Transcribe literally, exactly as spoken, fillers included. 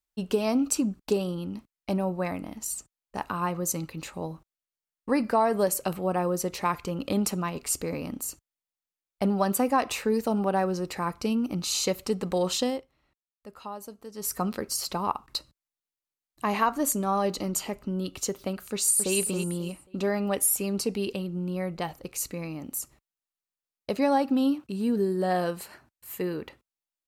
began to gain an awareness that I was in control, regardless of what I was attracting into my experience. And once I got truth on what I was attracting and shifted the bullshit, the cause of the discomfort stopped. I have this knowledge and technique to thank for saving me during what seemed to be a near-death experience. If you're like me, you love food.